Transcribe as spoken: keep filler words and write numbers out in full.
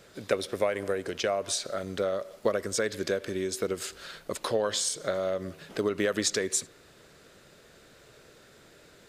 that was providing very good jobs. And uh, what I can say to the Deputy is that, of, of course, um, there will be every state